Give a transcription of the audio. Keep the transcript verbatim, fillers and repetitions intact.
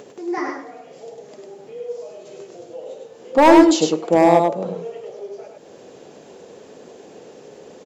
пальчик папа.